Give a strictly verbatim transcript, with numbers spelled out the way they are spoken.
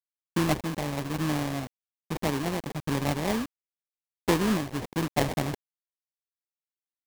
en la Junta de Gobierno extraordinaria que se ha celebrado hoy. Pedimos disculpas a los